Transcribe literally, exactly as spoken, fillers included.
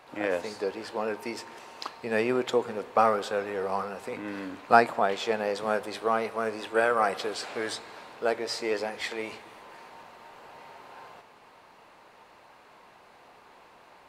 Yes. I think that he's one of these, you know, you were talking of Burroughs earlier on, and I think mm. likewise Genet is one of these right, one of these rare writers whose legacy is actually